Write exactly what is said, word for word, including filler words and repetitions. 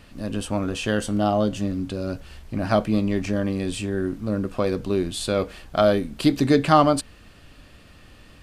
I just wanted to share some knowledge and uh, you know, help you in your journey as you learn to play the blues. So uh, keep the good comments.